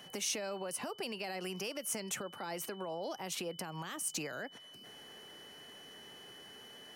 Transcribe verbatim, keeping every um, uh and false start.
The show was hoping to get Eileen Davidson to reprise the role as she had done last year.